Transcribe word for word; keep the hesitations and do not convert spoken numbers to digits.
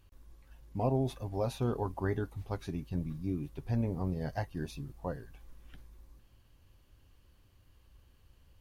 Models of lesser or greater complexity can be used, depending on the accuracy required.